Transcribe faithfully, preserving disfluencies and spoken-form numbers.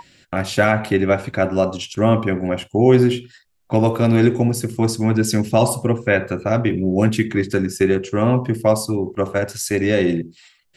achar que ele vai ficar do lado de Trump em algumas coisas, colocando ele como se fosse, vamos dizer assim, um falso profeta, sabe? O anticristo ali seria Trump, o falso profeta seria ele.